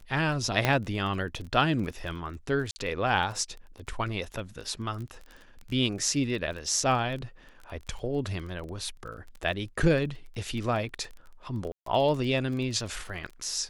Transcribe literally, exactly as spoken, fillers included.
As I had the honour to dine with him on Thursday last, the twentieth of this month, being seated at his side, I told him in a whisper that he could, if he liked, humble all the enemies of France.